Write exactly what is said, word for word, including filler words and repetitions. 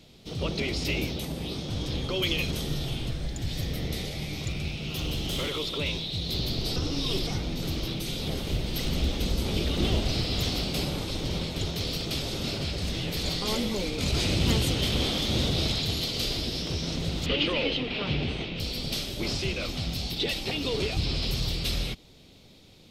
What do you see? Going in. Vertical's clean. On hold. Patrol. We see them. Jet Tango here.